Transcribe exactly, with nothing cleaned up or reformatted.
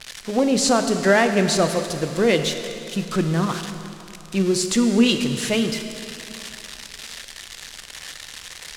But when he sought to drag himself up to the bridge, he could not. He was too weak and faint.